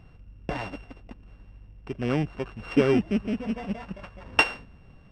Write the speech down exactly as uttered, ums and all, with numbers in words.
Get my own fucking show.